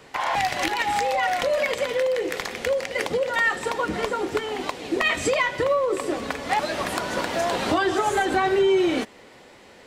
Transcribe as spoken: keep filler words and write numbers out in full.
Merci à tous les élus. Toutes les couleurs sont représentées. Merci à tous. Bonjour nos amis.